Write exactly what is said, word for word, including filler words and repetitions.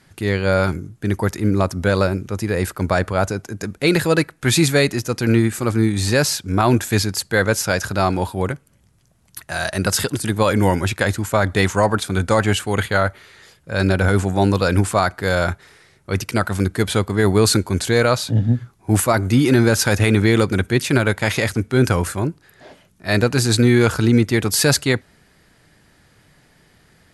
een keer uh, binnenkort in laten bellen en dat hij er even kan bijpraten. Het, het enige wat ik precies weet is dat er nu vanaf nu zes mount visits per wedstrijd gedaan mogen worden. Uh, en dat scheelt natuurlijk wel enorm. Als je kijkt hoe vaak Dave Roberts van de Dodgers vorig jaar uh, naar de heuvel wandelde en hoe vaak, uh, hoe heet die knakker van de Cubs ook alweer, Wilson Contreras, mm-hmm. hoe vaak die in een wedstrijd heen en weer loopt naar de pitcher, nou daar krijg je echt een punthoofd van. En dat is dus nu uh, gelimiteerd tot zes keer